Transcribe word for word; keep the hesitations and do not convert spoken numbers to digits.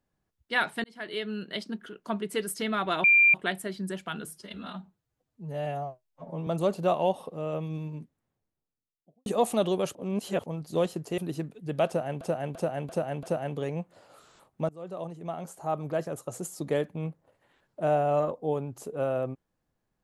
Ja, finde ich halt eben echt ein kompliziertes Thema, aber auch, auch gleichzeitig ein sehr spannendes Thema. Ja, ja. Und man sollte da auch ähm, ruhig offener drüber sprechen und solche themenliche Debatte ein, ein, ein, ein, einbringen. Man sollte auch nicht immer Angst haben, gleich als Rassist zu gelten. Äh, und ähm,